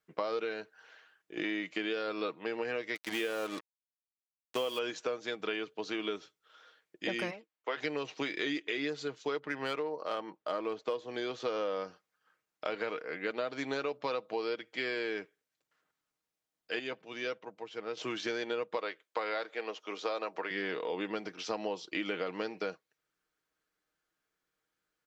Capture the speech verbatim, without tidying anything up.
padre y quería, la, me imagino que quería toda la distancia entre ellos posibles. Y okay. fue que nos fui, ella, ella se fue primero a, a los Estados Unidos a, a ganar dinero para poder que ella pudiera proporcionar suficiente dinero para pagar que nos cruzaran, porque obviamente cruzamos ilegalmente.